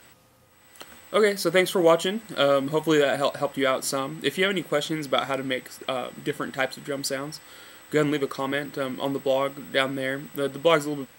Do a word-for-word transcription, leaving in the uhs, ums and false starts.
Okay, so thanks for watching. Um, hopefully that hel helped you out some. If you have any questions about how to make uh, different types of drum sounds, go ahead and leave a comment um, on the blog down there. The, the blog's a little bit